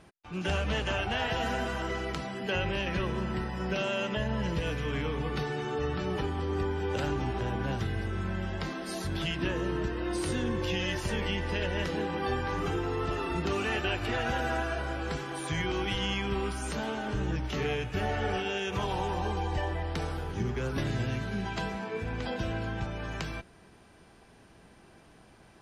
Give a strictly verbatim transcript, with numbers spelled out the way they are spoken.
ダメだね、ダメよ、ダメなのよ。あんたが好きで好きすぎて、どれだけ強いお酒でも歪めない。